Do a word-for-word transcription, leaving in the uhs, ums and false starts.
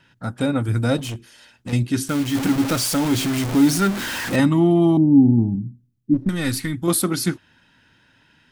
até, na verdade, em questão de tributação, esse tipo de coisa, é no I C M S, que é o Imposto sobre